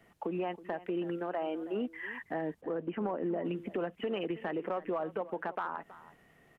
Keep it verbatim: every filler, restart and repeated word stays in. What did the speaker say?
accoglienza per i minorenni, eh, diciamo l'intitolazione risale proprio al dopo capace.